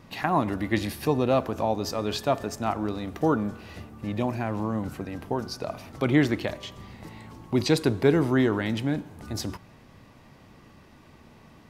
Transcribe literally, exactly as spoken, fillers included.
calendar because you filled it up with all this other stuff that's not really important, and you don't have room for the important stuff. But here's the catch. With just a bit of rearrangement and some